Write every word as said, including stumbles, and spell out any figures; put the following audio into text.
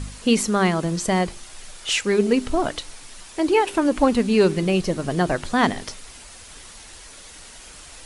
He smiled and said, "Shrewdly put, and yet from the point of view of the native of another planet."